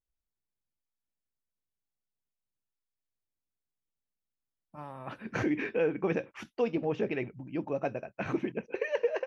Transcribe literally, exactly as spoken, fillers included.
ああ、ごめんなさい。振っといて申し訳ないけど、僕よくわかんなかった。ごめんなさい。